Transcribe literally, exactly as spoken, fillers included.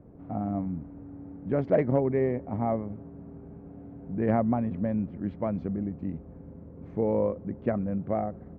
Um, just like how they have they have management responsibility for the Camden Park